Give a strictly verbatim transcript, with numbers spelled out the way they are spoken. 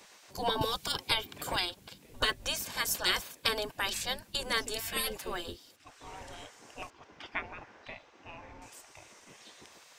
Kumamoto earthquake, but this has left an impression in a different way.